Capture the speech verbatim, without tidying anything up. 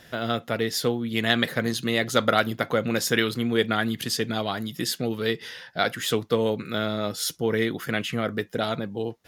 Tady jsou jiné mechanismy, jak zabránit takovému neserióznímu jednání při sjednávání ty smlouvy, ať už jsou to spory u finančního arbitra nebo